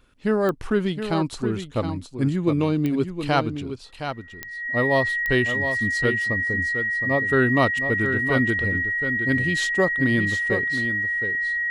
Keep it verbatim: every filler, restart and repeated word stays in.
Here are privy Here counselors are privy coming, counselors and you coming, annoy me with cabbages. Me with cabbages. I lost patience, I lost and, said something, and said something, not very much, not but, very it offended much but it offended him, and he struck, me, and in he the struck me in the face.